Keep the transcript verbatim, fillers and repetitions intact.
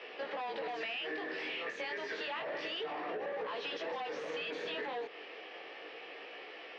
Para outro momento, sendo que aqui a gente pode se, se envolver